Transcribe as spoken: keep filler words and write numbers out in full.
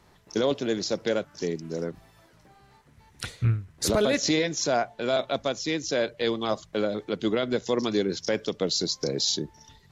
delle volte devi saper attendere. Mm. La pazienza, la, la pazienza è una, la, la più grande forma di rispetto per se stessi.